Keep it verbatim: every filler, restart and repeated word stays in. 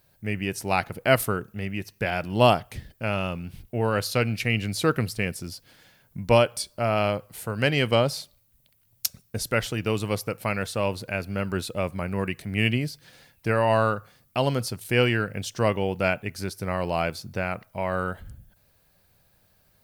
Maybe it's lack of effort. Maybe it's bad luck, um, or a sudden change in circumstances. But uh, for many of us, especially those of us that find ourselves as members of minority communities, there are elements of failure and struggle that exist in our lives that are